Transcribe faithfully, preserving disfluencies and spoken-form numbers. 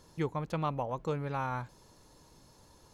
อยู่ก็จะมาบอกว่าเกินเวลา